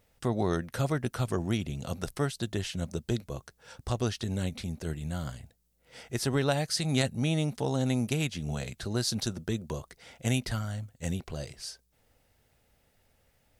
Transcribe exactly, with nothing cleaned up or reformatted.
for word cover-to-cover reading of the first edition of the Big Book, published in nineteen thirty-nine. It's a relaxing yet meaningful and engaging way to listen to the Big Book anytime, any place.